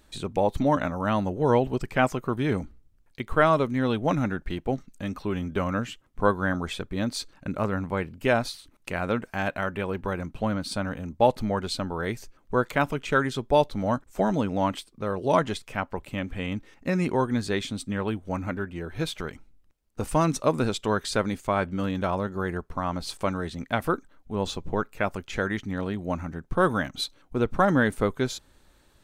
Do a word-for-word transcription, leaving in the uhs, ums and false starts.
of Baltimore and around the world with the Catholic Review. A crowd of nearly one hundred people, including donors, program recipients, and other invited guests, gathered at our Daily Bread Employment Center in Baltimore December eighth, where Catholic Charities of Baltimore formally launched their largest capital campaign in the organization's nearly one hundred year history. The funds of the historic seventy-five million dollars Greater Promise fundraising effort will support Catholic Charities' nearly one hundred programs, with a primary focus